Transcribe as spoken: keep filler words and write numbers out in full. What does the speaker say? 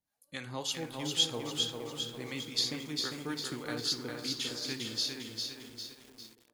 In household use, however, they may be simply referred to as the beach cities.